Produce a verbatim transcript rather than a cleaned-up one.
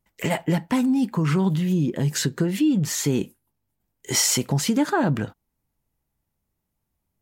La, la panique aujourd'hui avec ce Covid, c'est, c'est considérable.